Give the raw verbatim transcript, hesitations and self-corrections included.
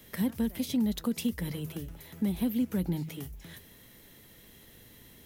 घर पर fishing net को ठीक कर रही थी। मैं हेवली प्रेग्नेंट थी।